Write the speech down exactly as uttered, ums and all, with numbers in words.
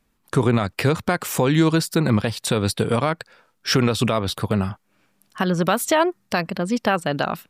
Corinna Kirchberg, Volljuristin im Rechtsservice der ÖRAG. Schön, dass du da bist, Corinna. Hallo Sebastian, danke, dass ich da sein darf.